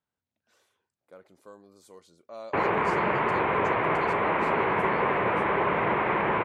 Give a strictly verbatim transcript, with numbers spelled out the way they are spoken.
Got to confirm with the sources. Uh,